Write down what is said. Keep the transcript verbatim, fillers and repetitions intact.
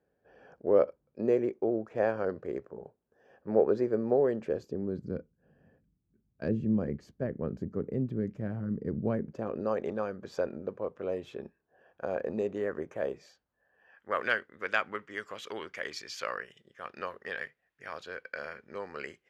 were nearly all care home people. And what was even more interesting was that, as you might expect, once it got into a care home, it wiped out ninety-nine percent of the population uh, in nearly every case. Well, no, but that would be across all the cases, sorry. You can't, not, you know, be hard to uh, normally